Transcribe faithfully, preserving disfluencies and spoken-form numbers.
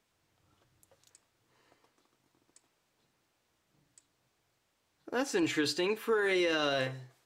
That's interesting for a uh,